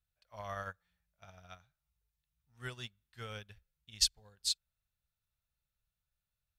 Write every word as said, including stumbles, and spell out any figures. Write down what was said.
are uh, really good esports